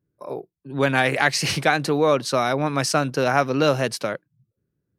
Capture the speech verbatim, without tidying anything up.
when I actually got into the world. So I want my son to have a little head start.